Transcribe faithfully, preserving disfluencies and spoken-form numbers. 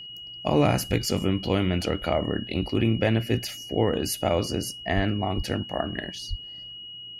All aspects of employment are covered, including benefits for spouses and long-term partners.